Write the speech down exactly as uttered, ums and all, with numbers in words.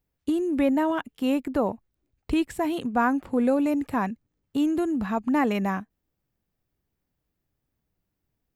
ᱤᱧ ᱵᱮᱱᱟᱣᱟᱜ ᱠᱮᱠ ᱫᱚ ᱴᱷᱤᱠ ᱥᱟᱹᱦᱤᱡ ᱵᱟᱝ ᱯᱷᱩᱞᱟᱹᱣ ᱞᱮᱱᱠᱷᱟᱱ ᱤᱧ ᱫᱩᱧ ᱵᱷᱟᱵᱽᱱᱟ ᱞᱮᱱᱟ ᱾